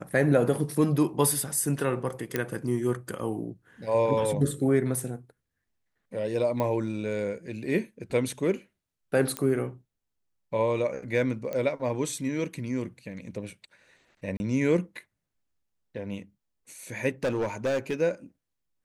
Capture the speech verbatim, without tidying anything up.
فاهم؟ لو تاخد فندق باصص على السنترال بارك كده بتاعت نيويورك، او تروح سوبر اه سكوير مثلا. يعني لا، ما هو ال الايه التايم سكوير. تايم سكوير اه. اه لا جامد بقى. لا ما هو بص، نيويورك نيويورك يعني انت مش، يعني نيويورك يعني في حتة لوحدها كده.